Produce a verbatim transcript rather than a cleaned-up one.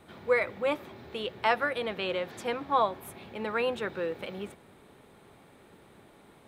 We're with the ever innovative Tim Holtz in the Ranger booth, and he's